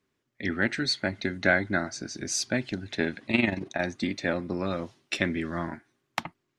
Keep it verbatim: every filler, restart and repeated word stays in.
A retrospective diagnosis is speculative and, as detailed below, can be wrong.